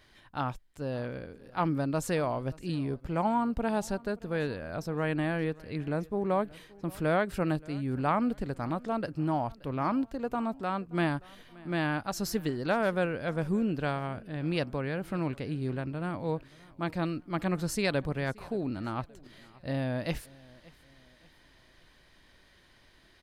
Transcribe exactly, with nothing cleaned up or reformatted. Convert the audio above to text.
att eh, använda sig av ett E U-plan på det här sättet. Det var ju, alltså Ryanair är ju ett irländskt bolag som flög från ett E U-land till ett annat land, ett NATO-land till ett annat land med, med alltså civila, över, över hundra eh, medborgare från olika E U-länderna. Och man kan, man kan också se det på reaktionerna att eh, efter